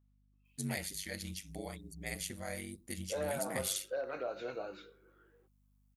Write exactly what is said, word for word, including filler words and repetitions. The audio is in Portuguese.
Smash, se tiver gente boa em Smash, vai ter gente boa em É, Smash. mas é verdade, é verdade.